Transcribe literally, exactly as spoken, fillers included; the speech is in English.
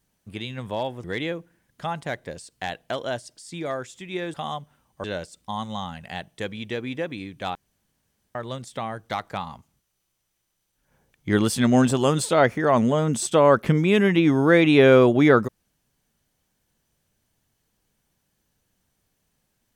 Getting involved with radio? Contact us at L S C R studios dot com or visit us online at w w w dot lone star dot com. You're listening to Mornings at Lone Star here on Lone Star Community Radio. We are